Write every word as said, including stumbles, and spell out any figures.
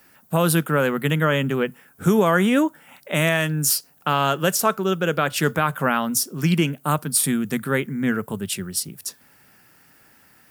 Pose Ukulele, we're getting right into it. Who are you? And uh, let's talk a little bit about your backgrounds leading up to the great miracle that you received.